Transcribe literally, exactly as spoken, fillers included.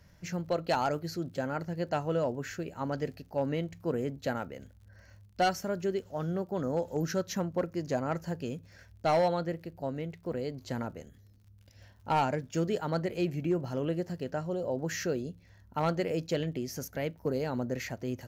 এই সম্পর্কে আরও কিছু জানার থাকে তাহলে অবশ্যই আমাদেরকে কমেন্ট করে জানাবেন। তাছাড়া যদি অন্য কোনো ঔষধ সম্পর্কে জানার থাকে তাও আমাদেরকে কমেন্ট করে জানাবেন। আর যদি আমাদের এই ভিডিও ভালো লেগে থাকে তাহলে অবশ্যই আমাদের এই চ্যানেলটি সাবস্ক্রাইব করে আমাদের সাথেই থাকুন।